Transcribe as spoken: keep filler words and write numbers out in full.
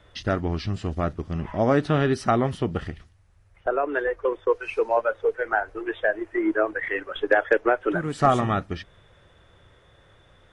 بیشتر باهاشون صحبت بکنیم. آقای طاهری سلام، صبح بخیر. سلام علیکم، صبح شما و صبح مردم شریف ایران بخیر باشه. در خدمتتونم. سلامت باشید.